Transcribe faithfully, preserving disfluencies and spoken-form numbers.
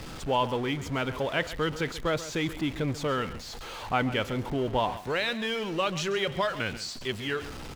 while the league's medical experts express safety concerns. I'm Gethin Coolbaugh. Brand new luxury apartments. If you're